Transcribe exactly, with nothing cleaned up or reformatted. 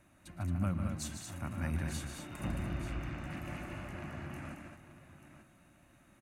and moments that made us.